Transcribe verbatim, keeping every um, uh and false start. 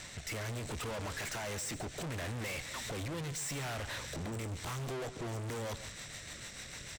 Matiang'i kutoa makataa ya siku kumi na nne kwa U N H C R kubuni mpango wa kuondoa